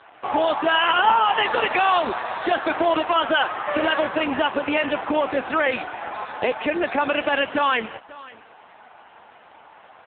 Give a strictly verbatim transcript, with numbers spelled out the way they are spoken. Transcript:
Quarter, oh, they've got a goal just before the buzzer to level things up at the end of quarter three. It couldn't have come at a better time.